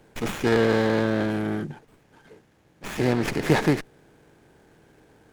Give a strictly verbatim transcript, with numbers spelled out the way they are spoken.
بس آه، هي مش في في